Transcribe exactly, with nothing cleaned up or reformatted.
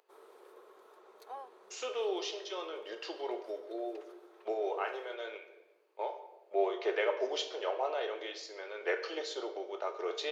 어. 뉴스도 심지어는 유튜브로 보고 뭐 아니면은 어? 뭐 이렇게 내가 보고 싶은 영화나 이런 게 있으면은 넷플릭스로 보고 다 그러지.